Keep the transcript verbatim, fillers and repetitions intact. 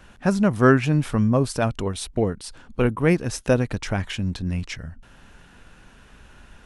has an aversion from most outdoor sports, but a great aesthetic attraction to nature.